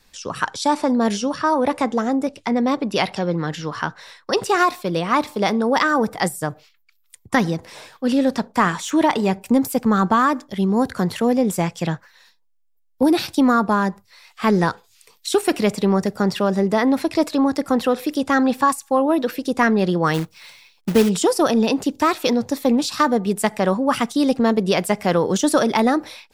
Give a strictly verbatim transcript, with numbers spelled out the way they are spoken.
شاف المرجوحة وركض لعندك، أنا ما بدي أركب المرجوحة، وإنتي عارفة ليه؟ عارفة لأنه وقع وتأذى. طيب قولي له طب تعال شو رأيك نمسك مع بعض ريموت كنترول الذاكرة ونحكي مع بعض. هلأ شو فكرة ريموت كنترول هلدا؟ إنه فكرة ريموت كنترول فيكي تعملي فاست فورورد وفيكي تعملي ريوايند. بالجزء اللي انتي بتعرفي انه الطفل مش حابب يتذكره، هو حكي لك ما بدي اتذكره، وجزء الألم